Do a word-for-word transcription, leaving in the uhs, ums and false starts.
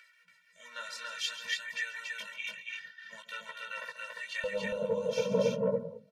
اون لحظه عشق داشتم که محتمل دفتر فکر کردم باش